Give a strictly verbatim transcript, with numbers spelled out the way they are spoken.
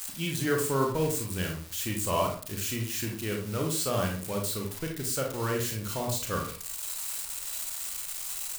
Easier for both of them, she thought, if she should give no sign of what so quick a separation cost her.